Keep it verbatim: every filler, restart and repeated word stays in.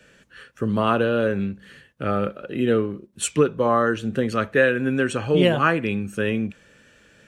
from Mata and, uh, you know, split bars and things like that. And then there's a whole yeah. lighting thing.